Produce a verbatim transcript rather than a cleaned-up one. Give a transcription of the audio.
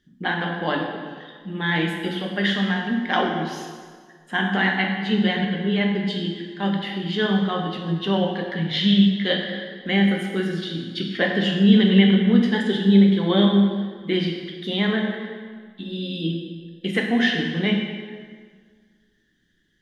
Nada alcoólico, mas eu sou apaixonada em caldos, sabe? Então, a época de inverno para mim é época de caldo de feijão, caldo de mandioca, canjica, né? Essas coisas de, de festa junina, me lembra muito festa junina que eu amo desde pequena, e esse aconchego, né?